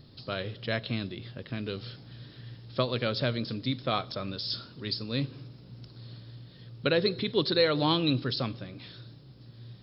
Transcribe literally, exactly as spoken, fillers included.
by Jack Handey. I kind of felt like I was having some deep thoughts on this recently. But I think people today are longing for something.